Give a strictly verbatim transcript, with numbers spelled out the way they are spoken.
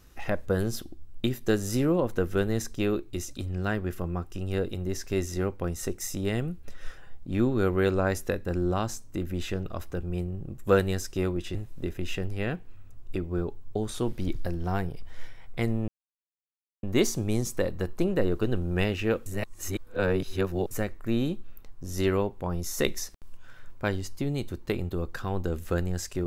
happens if the zero of the vernier scale is in line with a marking here, in this case zero point six centimeters, you will realize that the last division of the main vernier scale, which is division here, it will also be aligned. And this means that the thing that you're going to measure uh, here will exactly zero point six, but you still need to take into account the vernier scale